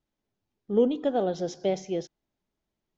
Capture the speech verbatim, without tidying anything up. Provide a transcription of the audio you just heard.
L'única de les espècies